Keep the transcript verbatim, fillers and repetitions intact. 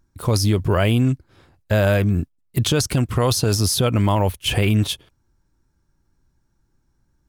because your brain, um, it just can process a certain amount of change